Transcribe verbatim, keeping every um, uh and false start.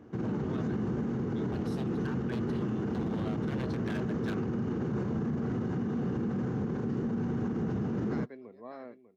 อยู่มันส่งตามไปถึงตัวข้าราชการประจำกลายเป็นเหมือนว่า